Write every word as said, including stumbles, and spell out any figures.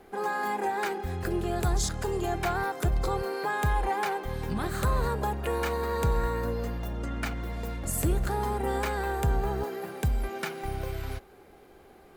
Кімге ғашық, кімге бақыт құмарың, махаббатың сиқырың.